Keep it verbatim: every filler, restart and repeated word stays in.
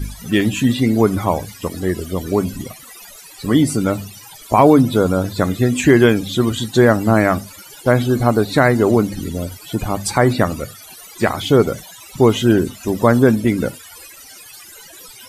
连续性问号种类的这种问题啊。什么意思呢？发问者呢想先确认是不是这样那样，但是他的下一个问题呢是他猜想的、假设的，或是主观认定的。